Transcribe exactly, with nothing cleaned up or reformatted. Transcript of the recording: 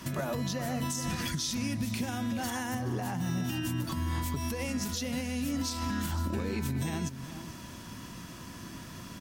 project. She'd become my life, but things have changed. Waving hands.